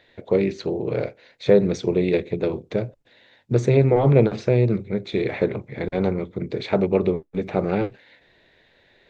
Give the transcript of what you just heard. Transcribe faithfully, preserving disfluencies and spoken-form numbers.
كويس وشايل مسؤولية كده وبتاع. بس هي المعاملة نفسها هي اللي ما كانتش حلوة، يعني أنا ما كنتش حابب برضه نتها معاه.